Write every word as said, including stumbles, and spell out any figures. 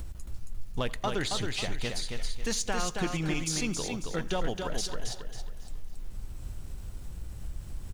Like other like suit jackets, jackets, this style, this style could be made, could be made single, single or double breasted.